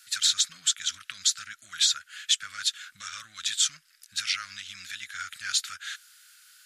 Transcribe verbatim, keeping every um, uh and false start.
Петр Сасноўскі з гуртом «Стары Ольса» спяваць «Багародзіцу», дзяржаўны гімн Вялікага княства.